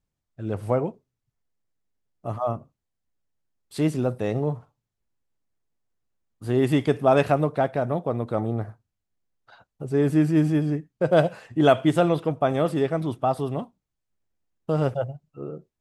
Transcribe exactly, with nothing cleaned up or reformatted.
¿El de fuego? Ajá. Sí, sí la tengo. Sí, sí, que va dejando caca, ¿no? Cuando camina. Sí, sí, sí, sí, sí. Y la pisan los compañeros y dejan sus pasos, ¿no?